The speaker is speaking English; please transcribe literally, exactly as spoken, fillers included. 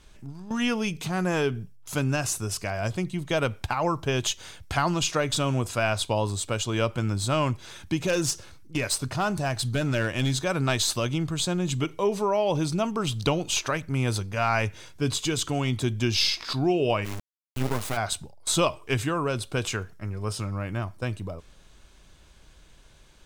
really kind of finesse this guy. I think you've got to power pitch, pound the strike zone with fastballs, especially up in the zone, because yes, the contact's been there, and he's got a nice slugging percentage, but overall, his numbers don't strike me as a guy that's just going to destroy your fastball. So, if you're a Reds pitcher, and you're listening right now, thank you, by the way.